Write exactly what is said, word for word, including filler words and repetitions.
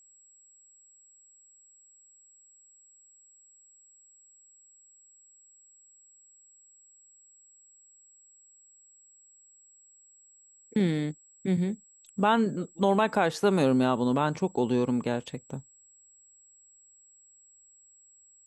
Hmm. Hı hı. Ben normal karşılamıyorum ya bunu. Ben çok oluyorum gerçekten.